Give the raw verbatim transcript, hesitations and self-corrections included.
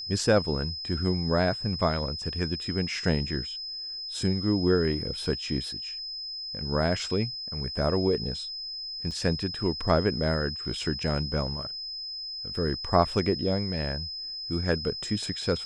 Miss Evelyn, to whom wrath and violence had hitherto been strangers, soon grew weary of such usage, and rashly, and without a witness, consented to a private marriage with Sir John Belmont, a very profligate young man who had but too successful